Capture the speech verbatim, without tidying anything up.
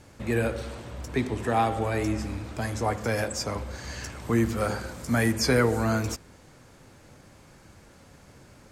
Get up people's driveways and things like that. So we've uh, made several runs.